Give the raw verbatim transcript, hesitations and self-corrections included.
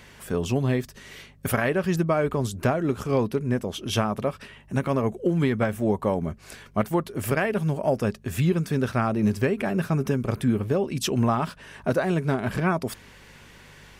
veel zon heeft. Vrijdag is de buienkans duidelijk groter, net als zaterdag. En dan kan er ook onweer bij voorkomen. Maar het wordt vrijdag nog altijd vierentwintig graden. In het weekeinde gaan de temperaturen wel iets omlaag. Uiteindelijk naar een graad of